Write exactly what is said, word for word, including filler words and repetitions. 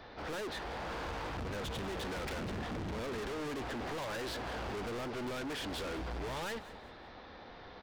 Plate? What else do you need to know about it? Well, it already complies with the London Low Emission Zone. Why?